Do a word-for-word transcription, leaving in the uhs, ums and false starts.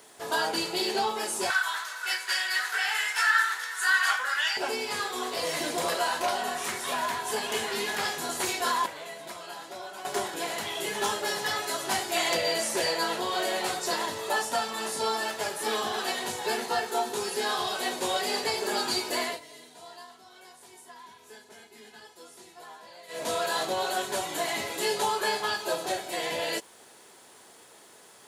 Ma dimmi dove siamo, che te ne frega, sarà promettiamo che il tuo lavoro ci sta, se il divento si va, il tuo lavoro con me, il mondo è meglio perché se l'amore non c'è, basta una sola canzone per far confusione fuori e dentro di te. Il tuo lavoro si sa, sempre più in alto si va, il tuo lavoro con me, il mondo è matto perché